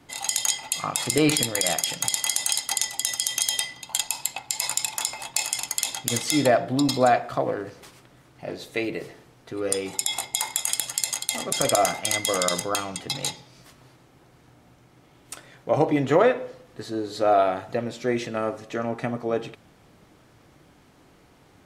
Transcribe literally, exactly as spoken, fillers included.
oxidation reaction. You can see that blue-black color has faded to a, it looks like an amber or a brown to me. Well, I hope you enjoy it. This is a demonstration of Journal of Chemical Education.